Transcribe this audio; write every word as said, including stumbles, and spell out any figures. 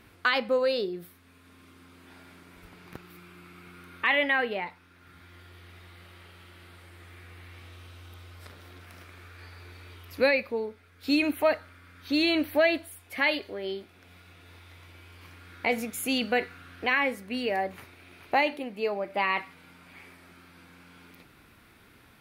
I believe. I don't know yet. It's very cool. He, infl he inflates tightly, as you can see, but not his beard. But I can deal with that.